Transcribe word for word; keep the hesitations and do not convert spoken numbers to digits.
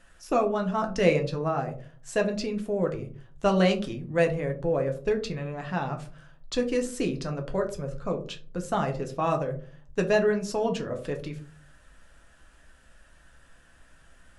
So one hot day in July, seventeen forty, the lanky, red-haired boy of thirteen and a half took his seat on the Portsmouth coach beside his father, the veteran soldier of fifty.